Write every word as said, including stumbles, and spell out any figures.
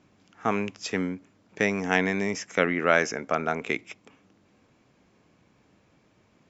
Hum Chim Peng hainanese curry rice and Pandan Cake